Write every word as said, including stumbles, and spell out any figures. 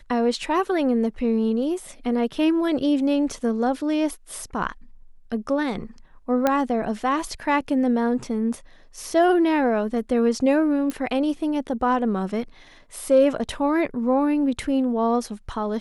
I was traveling in the Pyrenees, and I came one evening to the loveliest spot, a glen, or rather a vast crack in the mountains, so narrow that there was no room for anything at the bottom of it, save a torrent roaring between walls of polished